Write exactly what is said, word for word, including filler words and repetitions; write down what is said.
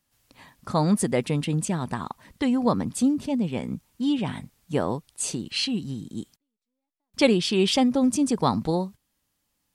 孔子的谆谆教导对于我们今天的人依然有启示意义。这里是山东经济广播